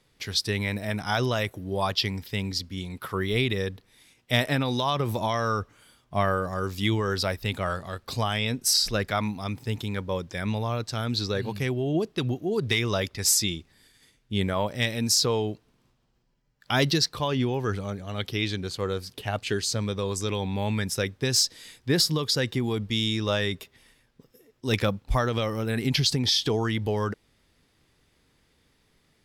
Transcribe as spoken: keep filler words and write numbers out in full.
Interesting. And, and I like watching things being created. And, and a lot of our, our, our viewers, I think our, our clients, like I'm, I'm thinking about them a lot of times is like, mm. okay, well, what, the, what would they like to see? You know? And, and so I just call you over on, on occasion to sort of capture some of those little moments. Like this, this looks like it would be like, like a part of a, an interesting storyboard.